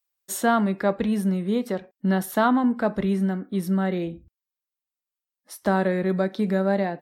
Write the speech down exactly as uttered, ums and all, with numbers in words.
Самый капризный ветер на самом капризном из морей. Старые рыбаки говорят: